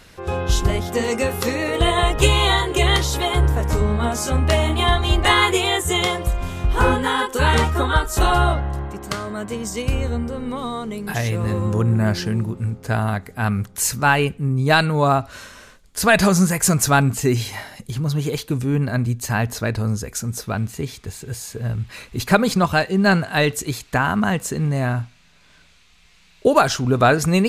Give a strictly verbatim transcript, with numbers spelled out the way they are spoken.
Schlechte Gefühle gehen geschwind, weil Thomas und Benjamin bei dir sind. hundertdrei Komma zwei, die traumatisierende Morning Show. Einen wunderschönen guten Tag am zweiten Januar zweitausendsechsundzwanzig. Ich muss mich echt gewöhnen an die Zahl zweitausendsechsundzwanzig. Das ist, ähm, ich kann mich noch erinnern, als ich damals in der Oberschule war, das, nee,